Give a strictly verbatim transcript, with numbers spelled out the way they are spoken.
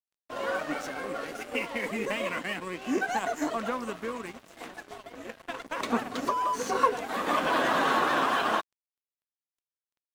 He's hanging around on top of the building.